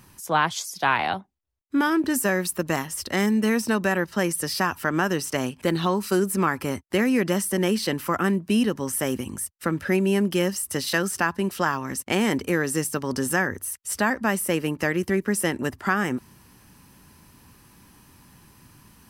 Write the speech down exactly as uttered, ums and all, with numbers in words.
slash style. Mom deserves the best, and there's no better place to shop for Mother's Day than Whole Foods Market. They're your destination for unbeatable savings, from premium gifts to show-stopping flowers and irresistible desserts. Start by saving thirty-three percent with Prime